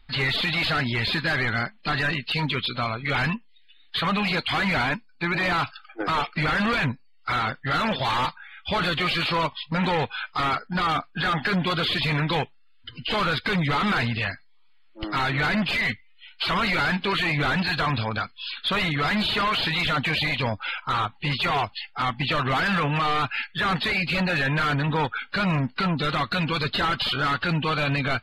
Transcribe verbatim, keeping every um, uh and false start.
也实际上也是代表了，大家一听就知道了，圆什么东西团圆，对不对啊？啊，圆润啊，圆滑，或者就是说能够啊，那让更多的事情能够做得更圆满一点啊，圆聚。什么圆都是圆字当头的，所以元宵实际上就是一种啊比较啊比较圆融啊，让这一天的人呢能够更更得到更多的加持啊，更多的那个